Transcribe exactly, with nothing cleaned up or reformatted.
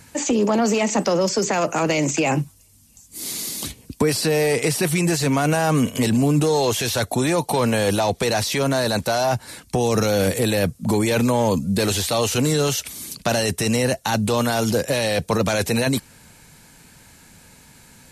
Sí, buenos días a todos sus audiencia. Pues eh, este fin de semana el mundo se sacudió con eh, la operación adelantada por eh, el eh, gobierno de los Estados Unidos para detener a Donald, eh, por, para detener a Nicolás